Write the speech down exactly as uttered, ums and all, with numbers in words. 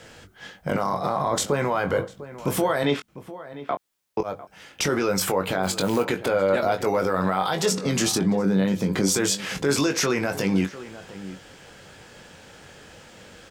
And I'll, I'll explain why, but before any before any turbulence forecast and look at the yep. at the weather on route, I'm just interested more than anything because there's there's literally nothing you